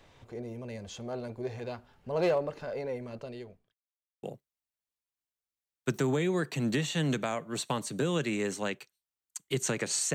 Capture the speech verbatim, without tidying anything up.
inay imanayaan Somaliland gudaheeda ma laga yaabo marka inay imaadaan iyagu. But the way we're conditioned about responsibility is like, it's like a